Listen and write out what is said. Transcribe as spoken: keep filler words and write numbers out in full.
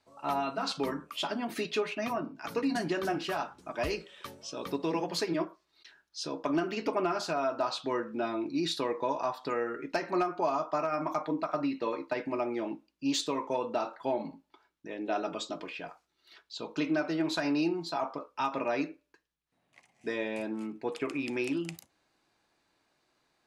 uh, dashboard, saan yung features na yun? Actually, nandyan lang siya. Okay? So, tuturo ko po sa inyo. So, pag nandito ka na sa dashboard ng e-store ko, after, i-type mo lang po ah, para makapunta ka dito, i-type mo lang yung e store co dot com. Then, lalabas na po siya. So, click natin yung sign in sa upper, upper right. Then, put your email.